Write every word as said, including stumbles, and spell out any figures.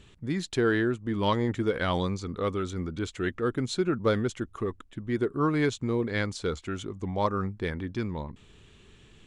These terriers belonging to the Allens and others in the district are considered by Mister Cook to be the earliest known ancestors of the modern Dandy Dinmont.